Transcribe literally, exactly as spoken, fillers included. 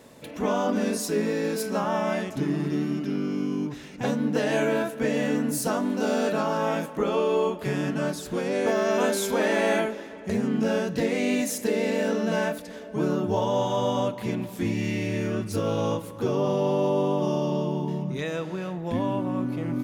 Promises like do-do-do, and there have been some that I've broken, I swear, but I swear, in the days still left, we'll walk in fields of gold. Yeah, we'll walk in